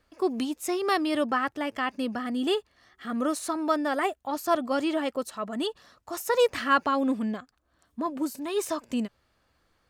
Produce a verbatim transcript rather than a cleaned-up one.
को बिचैमा मेरो बातलाई काट्ने बानीले हाम्रो सम्बन्धलाई असर गरिरहेको छ भनी कसरी थाहा पाउनुहुन्न? म बुझ्नै सक्तिनँ।